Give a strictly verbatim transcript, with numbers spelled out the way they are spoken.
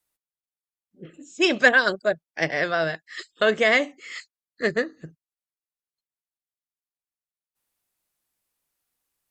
Sì, però ancora... Eh, vabbè, ok?